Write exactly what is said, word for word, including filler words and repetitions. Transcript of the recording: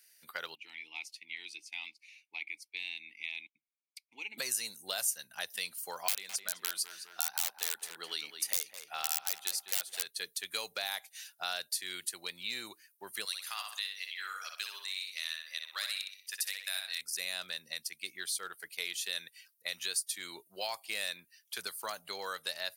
incredible journey the last ten years, it sounds like it's been. And what an amazing lesson, I think, for audience members uh, out there to really take. Uh, I just got to, to, to go back uh, to, to when you were feeling confident in your ability and, and ready to take that exam and, and to get your certification, and just to walk in to the front door of the F